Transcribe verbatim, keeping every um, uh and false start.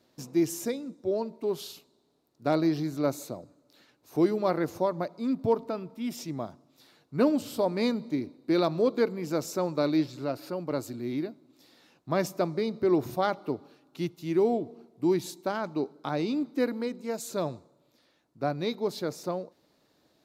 de cem pontos da legislação. Foi uma reforma importantíssima, não somente pela modernização da legislação brasileira, mas também pelo fato que tirou do Estado a intermediação da negociação